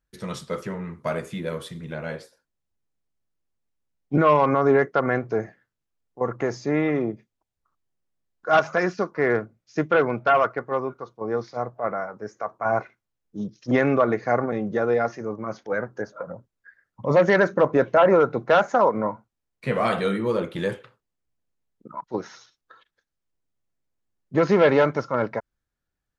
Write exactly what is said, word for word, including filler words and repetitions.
visto una situación parecida o similar a esta. No, no directamente, porque sí, hasta eso que sí preguntaba qué productos podía usar para destapar y tiendo a alejarme ya de ácidos más fuertes, pero, o sea, si eres propietario de tu casa o no, ¿Qué va? Yo vivo de alquiler. no, pues yo sí vería antes con el